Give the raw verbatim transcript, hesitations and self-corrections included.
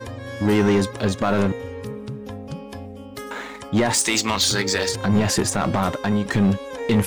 really as, as bad as them. Yes, these monsters exist, and yes, it's that bad, and you can